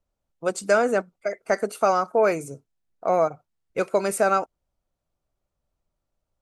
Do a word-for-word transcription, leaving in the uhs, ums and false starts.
Vou te dar um exemplo. Quer, quer que eu te fale uma coisa? Ó, eu comecei a,